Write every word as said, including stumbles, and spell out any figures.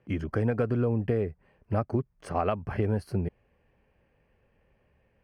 ఇరుకైన గదుల్లో ఉంటే నాకు చాలా భయమేస్తుంది.